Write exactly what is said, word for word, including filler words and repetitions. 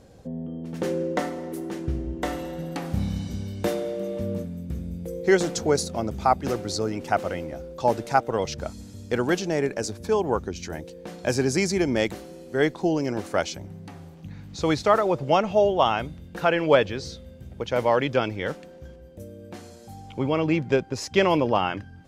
Here's a twist on the popular Brazilian caipirinha, called the caipirosca. It originated as a field worker's drink, as it is easy to make, very cooling and refreshing. So we start out with one whole lime, cut in wedges, which I've already done here. We want to leave the, the skin on the lime,